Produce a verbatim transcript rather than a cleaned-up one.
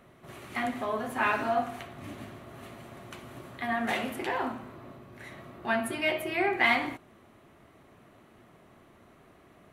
and pull the toggle, and I'm ready to go. Once you get to your event,